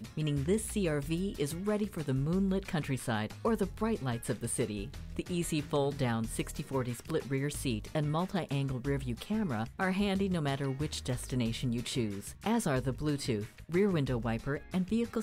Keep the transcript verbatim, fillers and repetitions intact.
meaning this C R V is ready for the moonlit countryside or the bright lights of the city. The easy fold-down sixty forty split rear seat and multi-angle rearview camera are handy no matter which destination you choose, as are the Bluetooth, rear window wiper, and vehicle